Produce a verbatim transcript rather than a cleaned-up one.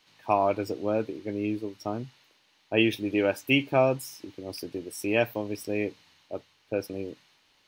card, as it were, that you're going to use all the time. I usually do S D cards. You can also do the C F, obviously. I personally